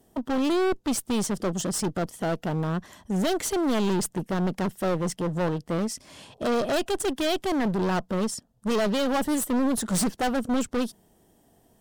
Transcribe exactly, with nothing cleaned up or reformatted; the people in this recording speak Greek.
πολύ πιστή σε αυτό που σας είπα ότι θα έκανα. Δεν ξεμυαλίστηκα με καφέδες και βόλτες. Ε, έκατσα και έκανα ντουλάπες. Δηλαδή εγώ αυτή τη στιγμή με τους είκοσι επτά βαθμούς που έχει